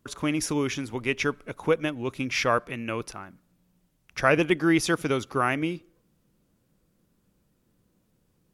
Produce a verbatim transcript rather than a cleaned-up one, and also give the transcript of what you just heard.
Cleaning Solutions will get your equipment looking sharp in no time. Try the degreaser for those grimy